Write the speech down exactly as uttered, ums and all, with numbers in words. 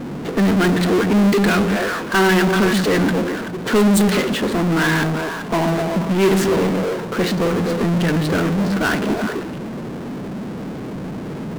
and it went to Indigo, and I am posting tons of pictures on there of beautiful crystals and gemstones that I keep.